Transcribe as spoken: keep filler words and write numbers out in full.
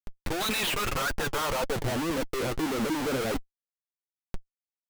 ಭುವನೇಶ್ವರ್ ರಾಜ್ಯದ ರಾಜಧಾನಿ ಮತ್ತು ಅತಿ ದೊಡ್ಡ ನಗರವಾಗಿದೆ.